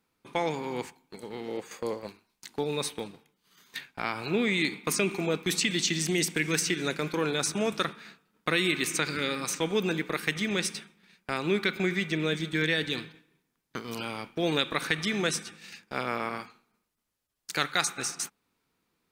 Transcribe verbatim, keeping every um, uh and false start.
попал в, в колоностому. Ну и пациентку мы отпустили, через месяц пригласили на контрольный осмотр, проверить, свободна ли проходимость. Ну и как мы видим на видеоряде, полная проходимость, каркасность.